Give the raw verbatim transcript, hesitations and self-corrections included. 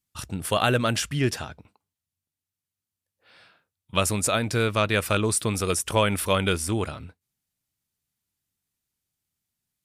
achten vor allem an Spieltagen. Was uns einte, war der Verlust unseres treuen Freundes Soran.